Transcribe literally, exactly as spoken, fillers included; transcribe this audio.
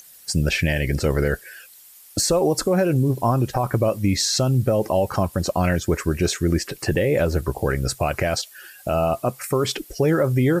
and the shenanigans over there. So let's go ahead and move on to talk about the Sun Belt All-Conference honors, which were just released today as of recording this podcast. Uh, up first, Player of the Year